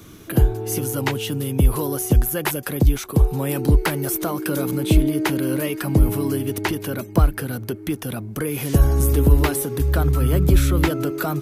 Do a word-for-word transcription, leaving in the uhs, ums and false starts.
Сів замучений мій голос, як зек за крадіжку. Моє блукання сталкера, вночі літери рейками вели від Пітера Паркера до Пітера Брейгеля. Здивувався декан, бо як дійшов я до Канта.